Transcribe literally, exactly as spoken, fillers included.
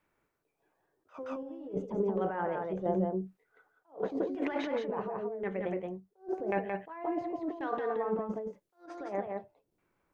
Please tell me all about it, he said. Oh, she's, she's lecturing about how and everything. Slayer, why are you screaming Sheldon in the wrong place? Oh, Slayer.